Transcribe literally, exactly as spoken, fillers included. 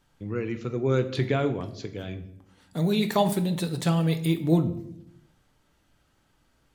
Really for the word to go once again. And were you confident at the time it, it would?